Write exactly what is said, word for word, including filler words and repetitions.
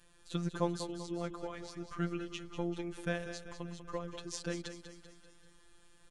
To the consuls likewise the privilege of holding fairs upon his private estate,